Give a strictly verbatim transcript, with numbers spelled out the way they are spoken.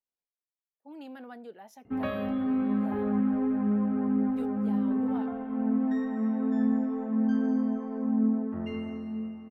พรุ่งนี้มันวันหยุดราชการหยุดยาวด้วย